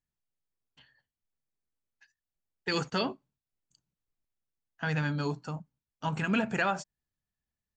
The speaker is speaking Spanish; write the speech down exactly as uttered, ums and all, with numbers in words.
¿Te gustó? A mí también me gustó. Aunque no me lo esperaba.